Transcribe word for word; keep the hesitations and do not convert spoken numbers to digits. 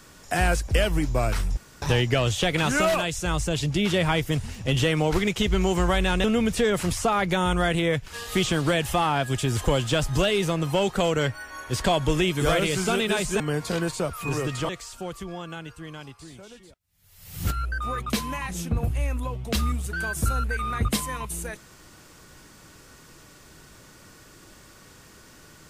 Ask everybody. There you go. Checking out yeah. Sunday Night Sound Session. D J Hyphen and Jay Moore. We're going to keep it moving right now. New material from Saigon right here, featuring Red five, which is, of course, Just Blaze on the vocoder. It's called Believe It Yo, right here. Sunday Night Sound. Man, turn this up for this real. This is the six four two one, nine three nine three. Breaking national and local music on Sunday Night Sound Session.